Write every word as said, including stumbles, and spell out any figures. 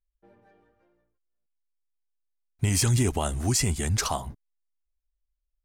你将夜晚无限延长，